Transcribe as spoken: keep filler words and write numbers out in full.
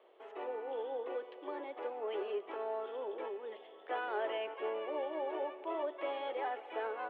Sput-mă-ne tu, iitorul, care cu puterea sa